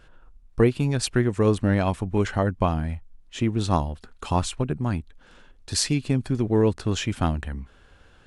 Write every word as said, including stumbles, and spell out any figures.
Breaking a sprig of rosemary off a bush hard by, she resolved, cost what it might, to seek him through the world till she found him.